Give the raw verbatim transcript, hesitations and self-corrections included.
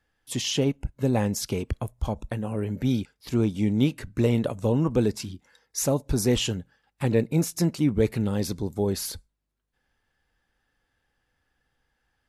to shape the landscape of pop and R and B through a unique blend of vulnerability, self-possession, and an instantly recognizable voice.